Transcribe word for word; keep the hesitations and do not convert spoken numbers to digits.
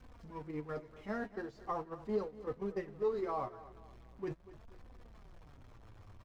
movie where the characters are revealed for who they really are. With